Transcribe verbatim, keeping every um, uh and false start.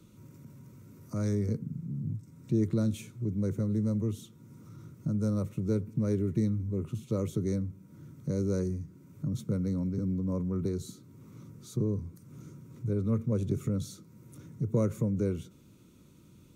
I take lunch with my family members, and then after that my routine work starts again as I am spending on the, on the normal days. So there is not much difference apart from that.